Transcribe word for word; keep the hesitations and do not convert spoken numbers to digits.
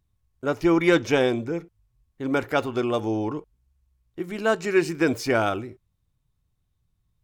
la teoria gender, il mercato del lavoro, i villaggi residenziali.